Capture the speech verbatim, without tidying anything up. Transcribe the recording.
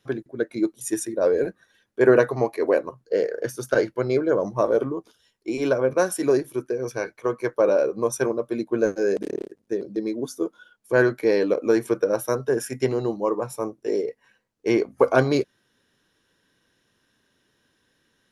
película que yo quisiese ir a ver, pero era como que, bueno, eh, esto está disponible, vamos a verlo. Y la verdad sí lo disfruté, o sea, creo que para no ser una película de, de, de, de mi gusto, fue algo que lo, lo disfruté bastante. Sí tiene un humor bastante, eh, a mí,